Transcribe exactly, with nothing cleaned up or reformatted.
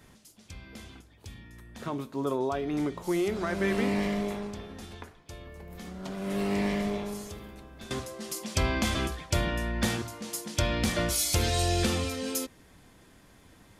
Comes with the little Lightning McQueen, right, baby?